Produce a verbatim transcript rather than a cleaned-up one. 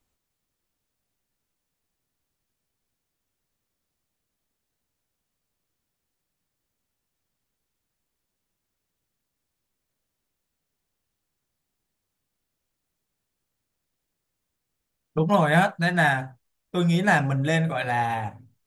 Đúng rồi á, nên là tôi nghĩ là mình lên gọi là